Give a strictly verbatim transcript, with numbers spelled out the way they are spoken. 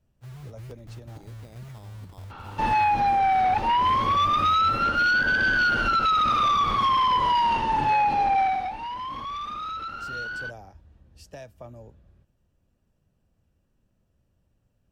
La quarentina. C'era Stefano